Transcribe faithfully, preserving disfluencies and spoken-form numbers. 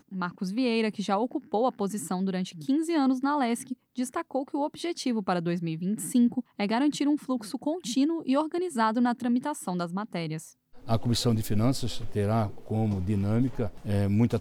Marcos Vieira, que já ocupou a posição durante quinze anos na Alesc, destacou que o objetivo para dois mil e vinte e cinco é garantir um fluxo contínuo e organizado na tramitação das matérias. A Comissão de Finanças terá como dinâmica é, muita